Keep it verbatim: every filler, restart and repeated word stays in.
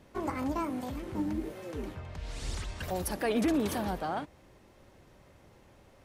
아니라는데요? 음. 어, 작가 이름이 이상하다.